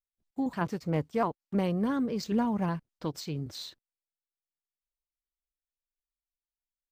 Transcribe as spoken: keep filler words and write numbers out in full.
Hoe gaat het met jou? Mijn naam is Laura, tot ziens.